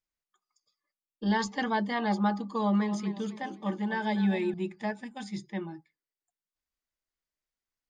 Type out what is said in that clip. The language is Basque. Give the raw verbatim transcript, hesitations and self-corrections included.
Laster batean asmatuko omen zituzten ordenagailuei diktatzeko sistemak.